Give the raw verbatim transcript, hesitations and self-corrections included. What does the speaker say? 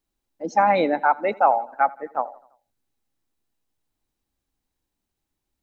ไม่ใช่นะครับได้สองนะครับได้สอง